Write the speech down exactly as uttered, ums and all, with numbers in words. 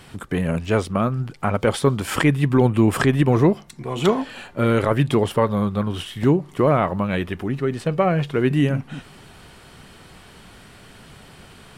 Donc, un jazzman à la personne de Freddy Blondeau. Freddy, bonjour. Bonjour. Euh, ravi de te recevoir dans, dans notre studio. Tu vois, Armand a été poli, tu vois, il est sympa, hein, je te l'avais dit. Hein.